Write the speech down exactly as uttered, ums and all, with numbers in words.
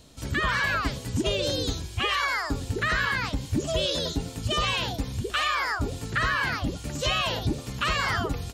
I T L I T J L I J L